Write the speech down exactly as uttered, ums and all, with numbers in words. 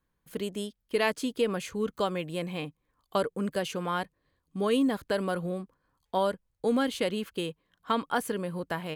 افریدی کراچی کے مشہور کامیڈین ہیں اور ان کا شمار معین اختر مرحوم اور عمر شریف کے ہم عصر میں ہوتا ہے ۔